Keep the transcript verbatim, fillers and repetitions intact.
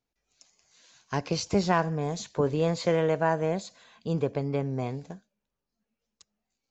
Aquestes armes podien ser elevades independentment.